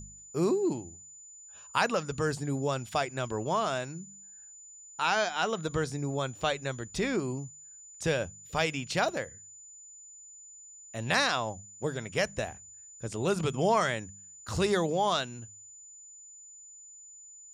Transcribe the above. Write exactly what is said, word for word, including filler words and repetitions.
Ooh. I'd love the person who won fight number one. I, I love the person who won fight number two to fight each other. And now we're going to get that because Elizabeth Warren clear one